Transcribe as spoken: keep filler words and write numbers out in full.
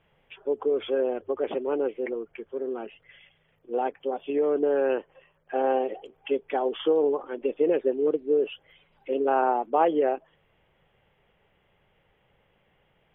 pocos eh, pocas semanas de lo que fueron las la actuación eh, eh, que causó decenas de muertos en la valla,